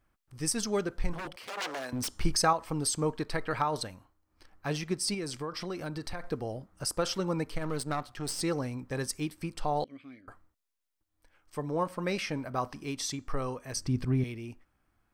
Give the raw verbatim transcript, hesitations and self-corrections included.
This is where the pinhole camera lens peeks out from the smoke detector housing. As you can see, it is virtually undetectable, especially when the camera is mounted to a ceiling that is eight feet tall or higher. For more information about the H C Pro S D three eighty,